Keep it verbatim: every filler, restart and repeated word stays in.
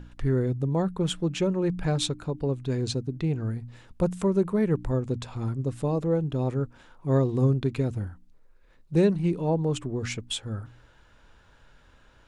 period, the Marquess will generally pass a couple of days at the deanery, but for the greater part of the time the father and daughter are alone together. Then he almost worships her.